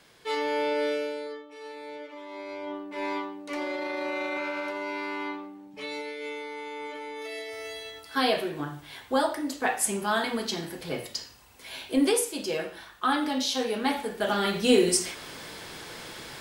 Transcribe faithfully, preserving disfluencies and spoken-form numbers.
Hi everyone, welcome to Practicing Violin with Jennifer Clift. In this video I'm going to show you a method that I use